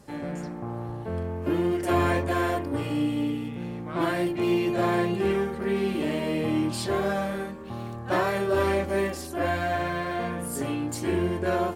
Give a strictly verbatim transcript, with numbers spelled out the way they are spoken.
who died that we might be thy new creation, thy life expressing to the